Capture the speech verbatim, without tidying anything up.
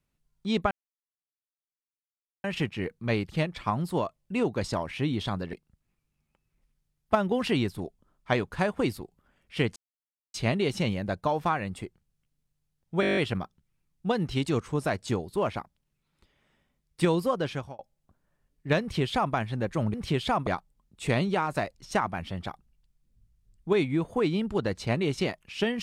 一般是指每天常坐六个小时以上的人。办公室一族还有开会组是前列腺炎的高发人群。为什么？问题就出在久坐上。久坐的时候，人体上半身的重量，人体上半全压在下半身上，位于会阴部的前列腺伸